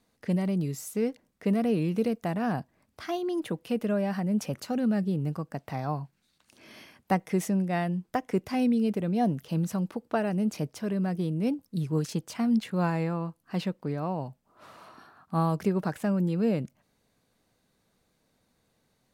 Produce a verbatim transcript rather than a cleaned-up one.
그날의 뉴스, 그날의 일들에 따라 타이밍 좋게 들어야 하는 제철 음악이 있는 것 같아요. 딱 그 순간, 딱 그 타이밍에 들으면 감성 폭발하는 제철 음악이 있는 이곳이 참 좋아요 하셨고요. 어, 그리고 박상우님은